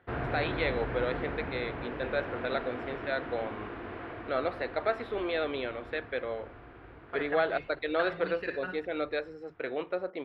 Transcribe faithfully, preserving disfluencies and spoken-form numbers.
hasta ahí llego, pero hay gente que intenta despertar la conciencia con... No, no sé, capaz es un miedo mío, no sé, pero... Pero ejemplo, igual, hasta que no despertas tu conciencia, no te haces esas preguntas a ti